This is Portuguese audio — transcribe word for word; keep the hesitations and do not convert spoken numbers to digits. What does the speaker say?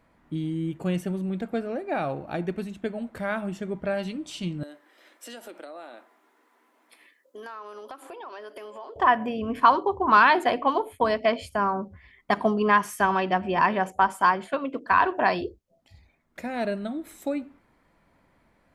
E conhecemos muita coisa legal. Aí depois a gente pegou um carro e chegou pra Argentina. Você já foi pra lá? Não, eu nunca fui não, mas eu tenho vontade de ir. Me fala um pouco mais, aí como foi a questão da combinação aí da viagem, as passagens, foi muito caro para ir? Cara, não foi